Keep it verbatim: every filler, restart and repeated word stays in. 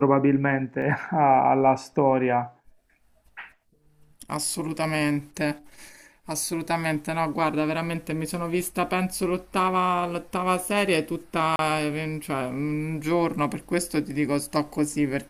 probabilmente a- alla storia. Assolutamente, assolutamente no, guarda, veramente mi sono vista, penso, l'ottava l'ottava serie tutta, eh, cioè un giorno, per questo ti dico sto così, perché